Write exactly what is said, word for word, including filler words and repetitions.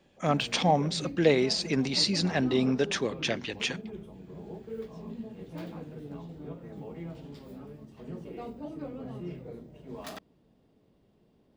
earned Toms a place in the season-ending The Tour Championship.